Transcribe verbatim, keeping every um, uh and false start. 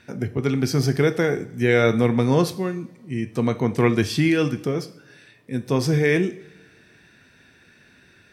Después de la Invasión Secreta llega Norman Osborn y toma control de S H I E L D y todo eso. Entonces él